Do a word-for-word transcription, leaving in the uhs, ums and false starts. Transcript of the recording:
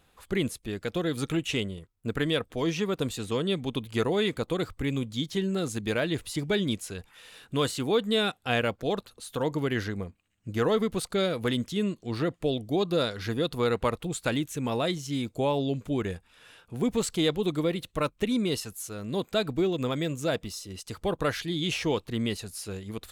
в принципе, которые в заключении. Например, позже в этом сезоне будут герои, которых принудительно забирали в психбольницы. Ну а сегодня аэропорт строгого режима. Герой выпуска Валентин уже полгода живет в аэропорту столицы Малайзии Куала-Лумпуре. В выпуске я буду говорить про три месяца, но так было на момент записи. С тех пор прошли еще три месяца. И вот в